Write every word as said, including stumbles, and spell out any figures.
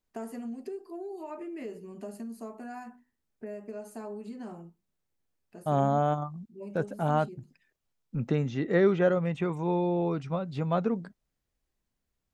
tá sendo muito como um hobby mesmo, não tá sendo só pra, pra- pela saúde, não. Tá sendo Ah, bom em tá- todos os ah, sentidos. entendi. Eu geralmente eu vou de, ma- de madrugada.